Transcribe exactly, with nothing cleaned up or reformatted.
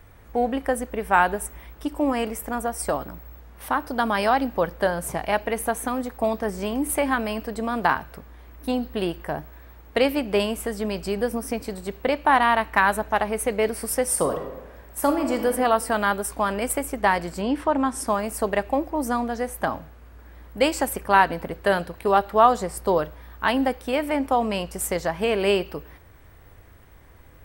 públicas e privadas que com eles transacionam. Fato da maior importância é a prestação de contas de encerramento de mandato, que implica previdências de medidas no sentido de preparar a casa para receber o sucessor. São medidas relacionadas com a necessidade de informações sobre a conclusão da gestão. Deixa-se claro, entretanto, que o atual gestor, ainda que eventualmente seja reeleito,